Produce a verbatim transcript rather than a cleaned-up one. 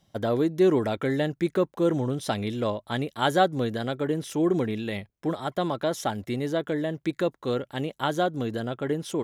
आदावैद्य रोडाकडल्यान pickup कर म्हणून सांगिल्लो आनी आझाद मैदानाकडेन सोड म्हणिल्लें, पूण आतां म्हाका सांतिनेझाकडल्यान पिकअप कर आनी आझाद मैदानाकडेन सोड.